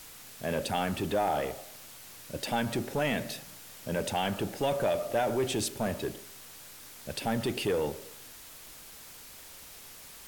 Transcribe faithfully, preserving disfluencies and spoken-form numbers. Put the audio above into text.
and a time to die, a time to plant, and a time to pluck up that which is planted, a time to kill,